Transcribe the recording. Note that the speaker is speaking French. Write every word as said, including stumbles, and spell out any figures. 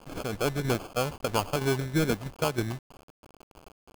Soldats de notre France d'avoir favorisé la victoire de l'U